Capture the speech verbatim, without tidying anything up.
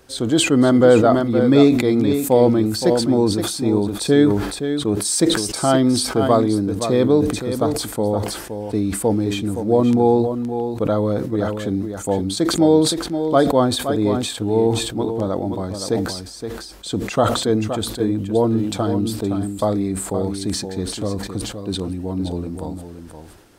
So just remember so just that remember you're making, that you're forming six moles of C O two, so it's six so times six the value in the, the table, because table, that's for that's for the formation the of one mole, one mole, but our but reaction, our reaction forms six moles. Six moles. Likewise for Likewise the H two O, multiply that one by six, six. subtracting just the just one times the value for C six H twelve, because there's only one mole involved.